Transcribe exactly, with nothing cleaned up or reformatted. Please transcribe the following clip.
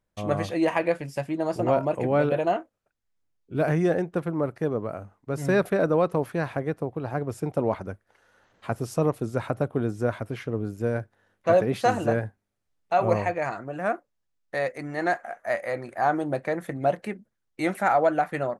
مش ما فيش اه. اي حاجه في السفينه مثلا و... او المركب و... غيرنا؟ لا، هي انت في المركبة بقى، بس هي امم. فيها ادواتها وفيها حاجاتها وكل حاجة، بس انت لوحدك. هتتصرف ازاي؟ هتاكل ازاي؟ هتشرب ازاي؟ طيب هتعيش سهله. ازاي؟ اول اه. حاجه هعملها، آه، ان انا آه، يعني اعمل مكان في المركب ينفع اولع فيه نار.